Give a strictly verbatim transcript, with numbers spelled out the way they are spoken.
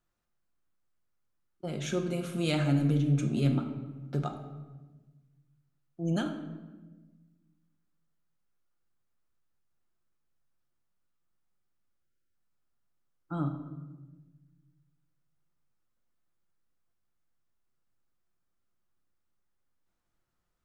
对，说不定副业还能变成主业嘛，对吧？你呢？嗯，